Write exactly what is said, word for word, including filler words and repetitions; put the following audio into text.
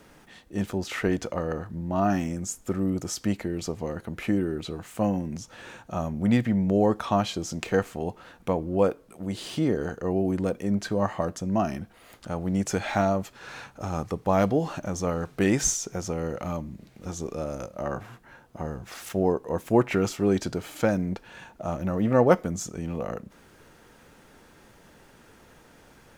infiltrate our minds through the speakers of our computers or phones. Um, we need to be more cautious and careful about what we hear or what we let into our hearts and mind. Uh, we need to have uh, the Bible as our base, as our um, as uh, our our for or fortress, really, to defend, uh, and our, even our weapons. You know, our